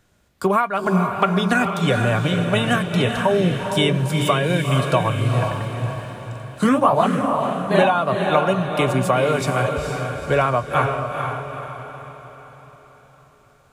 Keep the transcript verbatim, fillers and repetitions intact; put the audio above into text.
คือภาพลักษณ์มันมันไม่น่าเกลียดเลยไม่ไม่น่าเกลียดเท่าเกม Free Fire มีตอนนี้เนี่ยคือรู้เปล่าว่าเวลาแบบเราเล่นเกม Free Fire ใช่ไหมเวลาแบบอ่ะ